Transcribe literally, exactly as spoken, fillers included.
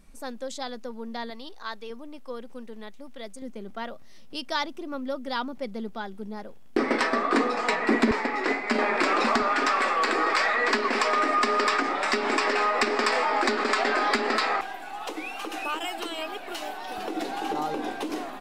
సంతోషాలతో ఉండాలని ఆ దేవుణ్ణి కోరుకుంటున్నట్లు ప్రజలు తెలిపారు. ఈ కార్యక్రమంలో గ్రామ పెద్దలు పాల్గొన్నారు.